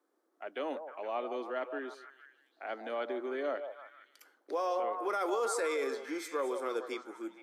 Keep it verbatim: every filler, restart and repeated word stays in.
I don't. A lot of those rappers, I have no idea who they are. Well, so, what I will say is Juice world was one of the people who